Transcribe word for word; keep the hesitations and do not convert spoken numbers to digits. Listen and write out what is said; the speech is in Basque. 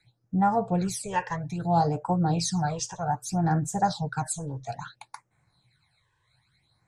Nago poliziak Antigoaleko maisu maistra batzuen antzera jokatzen dutela.